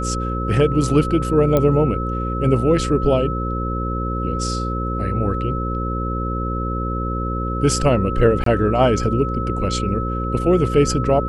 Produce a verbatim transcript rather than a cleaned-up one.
minutes. The head was lifted for another moment, and the voice replied, "Yes, I am working." This time a pair of haggard eyes had looked at the questioner before the face had dropped